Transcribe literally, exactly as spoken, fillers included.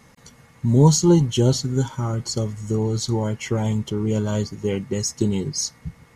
Mostly just the hearts of those who are trying to realize their destinies.